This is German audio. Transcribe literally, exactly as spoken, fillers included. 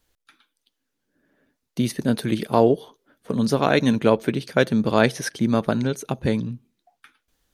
Dies wird natürlich auch von unserer eigenen Glaubwürdigkeit im Bereich des Klimawandels abhängen.